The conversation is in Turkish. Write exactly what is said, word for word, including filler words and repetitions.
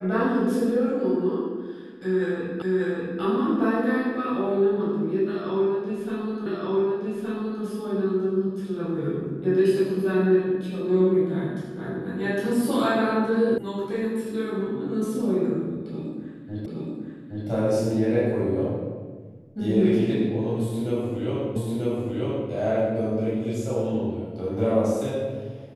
Ben hatırlıyorum onu, eee, ama ben galiba oynamadım ya da oynadıysam da oynadıysam da nasıl oynandığını hatırlamıyorum. Ya da işte kuzenlerim çalıyor muydu artık benden. Ya taso arandığı noktayı hatırlıyorum ama nasıl oynanıyordu? Bir, bir tanesini yere koyuyor. Hı Diğeri hı. gelip onun üstüne vuruyor. Üstüne vuruyor. Eğer döndürebilirse onun oluyor. Döndüremezse